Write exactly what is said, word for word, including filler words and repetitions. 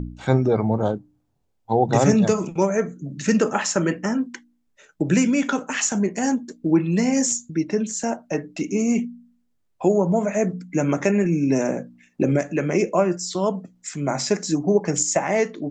ديفندر مرعب. هو كمان يعني. ديفندر مرعب، ديفندر احسن من انت، وبلاي ميكر احسن من انت. والناس بتنسى قد ايه هو مرعب لما كان لما لما اي اي اتصاب في مع السلتز، وهو كان ساعات